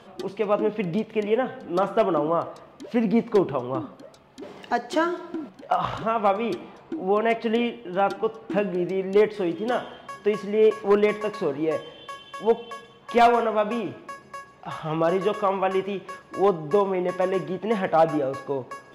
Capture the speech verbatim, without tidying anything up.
उसके बाद मैं फिर गीत के लिए ना नाश्ता बनाऊंगा, फिर गीत को उठाऊंगा। अच्छा? हाँ भाभी, वो ना एक्चुअली रात को थक गई थी, लेट सोई थी ना, तो इसलिए वो लेट तक सो रही है। वो क्या हुआ ना भाभी, हमारी जो काम वाली थी वो दो महीने पहले गीत ने हटा दिया उसको।